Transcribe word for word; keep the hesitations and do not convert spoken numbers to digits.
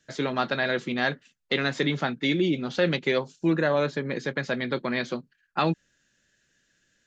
casi lo matan a él al final. Era una serie infantil y no sé, me quedó full grabado ese, ese pensamiento con eso.